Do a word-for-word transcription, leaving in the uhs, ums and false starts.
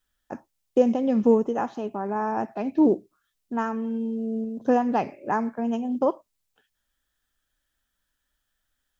tiền theo nhiệm vụ thì tao sẽ gọi là tranh thủ làm thời gian rảnh làm càng nhanh càng tốt.